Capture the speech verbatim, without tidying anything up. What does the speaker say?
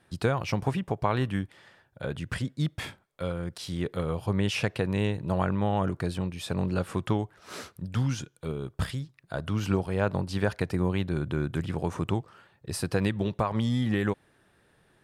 auditeurs. J'en profite pour parler du, euh, du prix I P euh, qui euh, remet chaque année, normalement à l'occasion du Salon de la Photo, douze euh, prix à douze lauréats dans diverses catégories de, de, de livres photos. Et cette année, bon, parmi les lauréats,